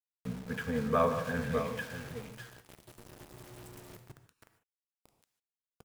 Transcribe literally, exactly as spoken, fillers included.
between love and hate.